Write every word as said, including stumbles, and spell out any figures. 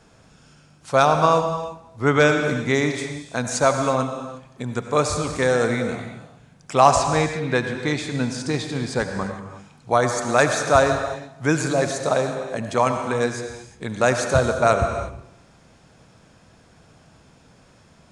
For Yama, Wibble engaged and Savlon in the personal care arena, classmate in the education and stationery segment, Wise Lifestyle, Will's Lifestyle and John Players in lifestyle apparel.